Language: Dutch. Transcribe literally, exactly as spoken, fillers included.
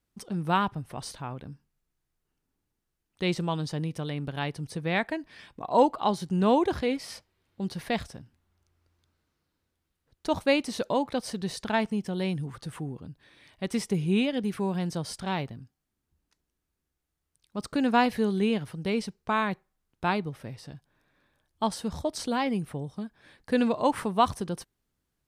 een wapen vasthouden. Deze mannen zijn niet alleen bereid om te werken, maar ook als het nodig is om te vechten. Toch weten ze ook dat ze de strijd niet alleen hoeven te voeren. Het is de Heere die voor hen zal strijden. Wat kunnen wij veel leren van deze paar Bijbelversen? Als we Gods leiding volgen, kunnen we ook verwachten dat